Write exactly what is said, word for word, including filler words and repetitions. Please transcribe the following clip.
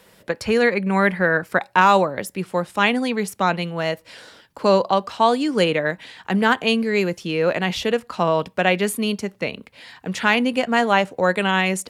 But Taylor ignored her for hours before finally responding with, quote, "I'll call you later. I'm not angry with you and I should have called, but I just need to think. I'm trying to get my life organized.